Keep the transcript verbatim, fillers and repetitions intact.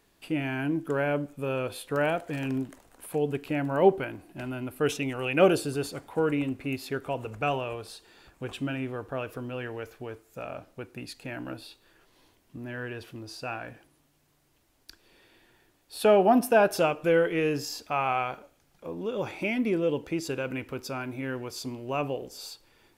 can grab the strap and fold the camera open. And then the first thing you really notice is this accordion piece here called the bellows, which many of you are probably familiar with with, uh, with these cameras. And there it is from the side. So once that's up, there is uh, a little handy little piece that Ebony puts on here with some levels.